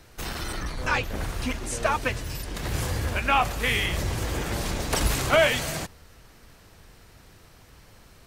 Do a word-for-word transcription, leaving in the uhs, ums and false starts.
I can't stop it! Enough, tease! Hey!